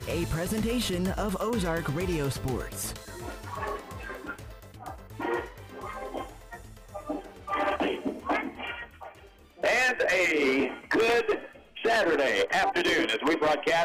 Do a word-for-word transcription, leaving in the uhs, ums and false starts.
A presentation of Ozark Radio Sports. And a good Saturday afternoon as we broadcast